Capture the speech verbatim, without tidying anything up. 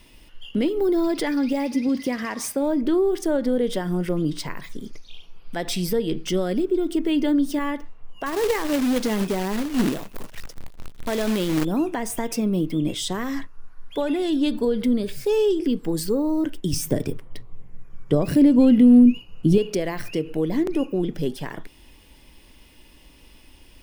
میمونا جهانگردی بود که هر سال دور تا دور جهان رو میچرخید و چیزای جالبی رو که پیدا میکرد برای اهالی جنگل میآورد. حالا میمونا وسط میدون شهر بالای یه گلدون خیلی بزرگ ایستاده بود. داخل گلدون یک درخت بلند و غول پیکر بود.